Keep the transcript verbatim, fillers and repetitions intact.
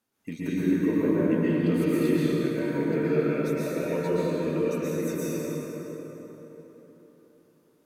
Il critico movimento fisico del mondo della stazione della stazione.